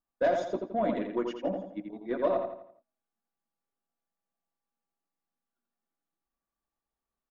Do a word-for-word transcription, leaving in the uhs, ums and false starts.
That's the point at which most people give up.